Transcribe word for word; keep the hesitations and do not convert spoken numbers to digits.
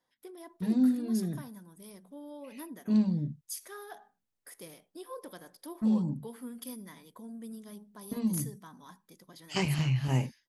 でもやっうぱり車社ん、会なので、こう、なんだろう、うん、近くて、日本とかだと徒歩うん、ごふん圏内にコンビニがいっぱいあって、スうん。ーパーもあってとかじゃないはいですか。はいはい。